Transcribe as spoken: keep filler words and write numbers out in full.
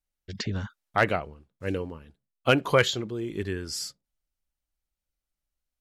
Argentina. I got one. I know mine. Unquestionably, it is